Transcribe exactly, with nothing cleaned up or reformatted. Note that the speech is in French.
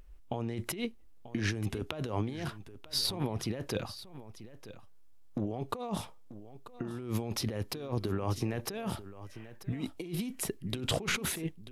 En été, je ne peux pas dormir sans ventilateur. Ou encore, le ventilateur de l'ordinateur lui évite de trop chauffer.